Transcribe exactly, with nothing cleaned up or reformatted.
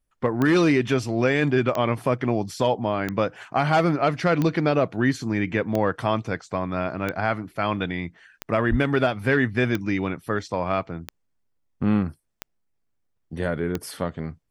but really it just landed on a fucking old salt mine. But I haven't, I've tried looking that up recently to get more context on that, and I, I haven't found any, but I remember that very vividly when it first all happened. Mm. Yeah, dude, it's fucking,